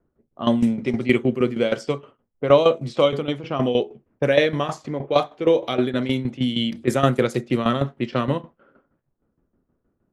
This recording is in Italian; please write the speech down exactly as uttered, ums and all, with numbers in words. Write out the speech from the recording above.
ha un tempo di recupero diverso, però di solito noi facciamo tre, massimo quattro allenamenti pesanti alla settimana, diciamo.